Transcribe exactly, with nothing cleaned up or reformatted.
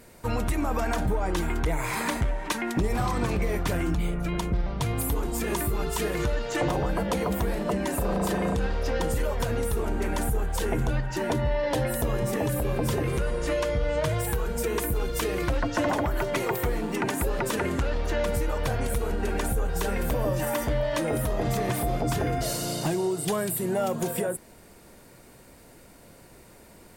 umutima banapwanya ninaonongeka ini soche soche I wanna be your friend in soche jiro kanisonde ne soche soche soche soche soche I wanna be your friend in soche jiro kanisonde ne soche soche soche I was once in love with your